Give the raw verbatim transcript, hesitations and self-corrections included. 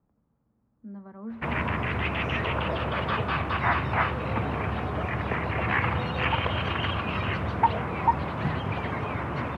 Новорожденный.